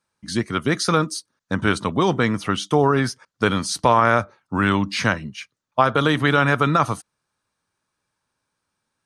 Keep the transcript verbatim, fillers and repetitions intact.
executive excellence, and personal well-being through stories that inspire real change. I believe we don't have enough of